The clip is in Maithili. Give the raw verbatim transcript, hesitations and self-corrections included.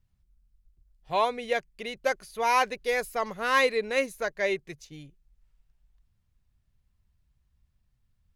हम यकृतक स्वादकेँ सम्हारि नहि सकैत छी।